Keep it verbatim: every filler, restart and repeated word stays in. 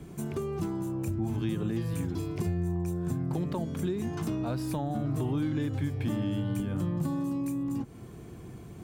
ouvrir les yeux, contempler à s'en brûler pupilles.